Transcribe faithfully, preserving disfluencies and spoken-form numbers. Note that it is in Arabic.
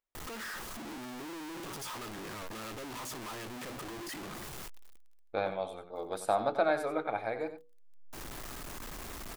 المهم ان انت تصحى بدري، يعني انا ده اللي حصل معايا، دي كانت تجربتي بقى. فاهم قصدك اه، بس عامة عايز اقول لك على حاجة.